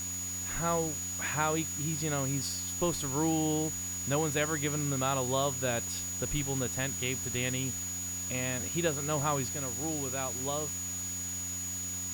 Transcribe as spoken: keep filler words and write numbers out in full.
how how he, he's, you know, he's supposed to rule. No one's ever given him the amount of love that the people in the tent gave to Danny, and he doesn't know how he's going to rule without love.